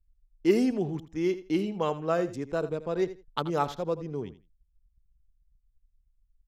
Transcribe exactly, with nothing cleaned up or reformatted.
এই মুহূর্তে এই মামলায় জেতার ব্যাপারে আমি আশাবাদী নই।